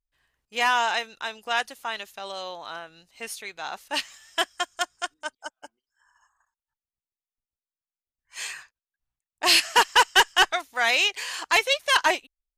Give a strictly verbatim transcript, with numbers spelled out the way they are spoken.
Yeah, I'm I'm glad to find a fellow um history buff. Right? I think that I